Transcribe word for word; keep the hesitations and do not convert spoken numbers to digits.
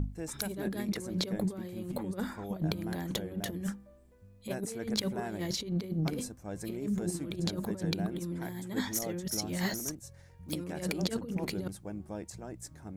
eraga nti wajja kubaayo enkuba wadde nga ntonotono. Embeera ejja kuba ya kiddedde, embugumu lijja kuba diguli munaana Celsius. Emiyaga ejja kuddukira